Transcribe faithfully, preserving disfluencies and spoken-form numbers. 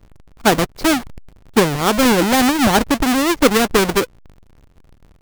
அடச்சே, என் லாபம் எல்லாமே மார்க்கெட்டிங்கே சரியா போயிடுது.